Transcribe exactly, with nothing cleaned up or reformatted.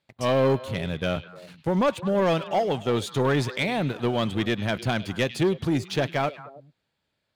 Oh, Canada. For much more on all of those stories and the ones we didn't have time to get to, please check out